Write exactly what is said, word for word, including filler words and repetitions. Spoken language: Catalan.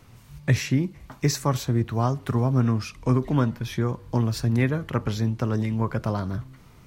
Així, és força habitual trobar menús o documentació on la senyera representa la llengua catalana.